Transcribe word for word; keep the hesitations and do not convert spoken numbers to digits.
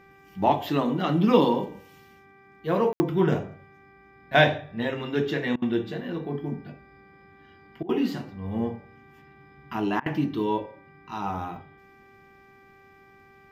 బాక్స్లో ఉంది. అందులో ఎవరో కొట్టుకుంటారు. ఏ నేను ముందు వచ్చాను నేను ముందు వచ్చాను ఏదో కొట్టుకుంటారు. పోలీస్ అతను ఆ లాఠీతో ఆ